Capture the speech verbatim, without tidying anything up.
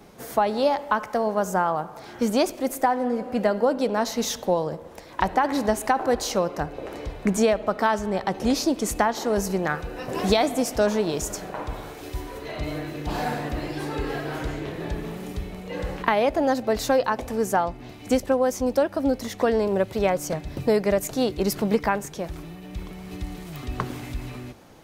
Фойе актового зала. Здесь представлены педагоги нашей школы, а также доска подсчета, где показаны отличники старшего звена. Я здесь тоже есть. А это наш большой актовый зал. Здесь проводятся не только внутришкольные мероприятия, но и городские и республиканские.